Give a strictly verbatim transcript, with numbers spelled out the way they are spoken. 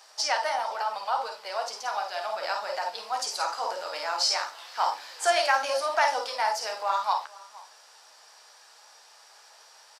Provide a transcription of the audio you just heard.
是啊，等下有人问我问题，我真正完全拢袂晓回答，因为我一绝口就袂晓写，吼。所以工程师拜托紧来找我吼。